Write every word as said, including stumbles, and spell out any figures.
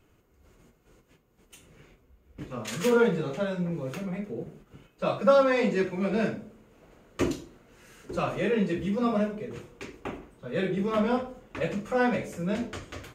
자, 이거를 이제 나타내는 걸 설명했고. 자, 그 다음에 이제 보면은, 자, 얘를 이제 미분 한번 해볼게요. 자, 얘를 미분하면 F 프라임 X는